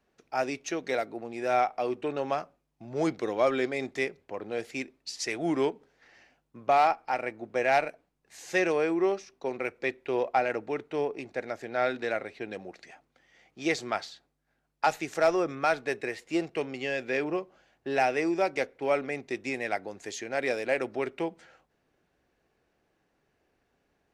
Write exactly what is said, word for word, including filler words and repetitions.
ha dicho que la comunidad autónoma, muy probablemente, por no decir seguro, va a recuperar cero euros con respecto al aeropuerto internacional de la región de Murcia. Y es más, ha cifrado en más de trescientos millones de euros la deuda que actualmente tiene la concesionaria del aeropuerto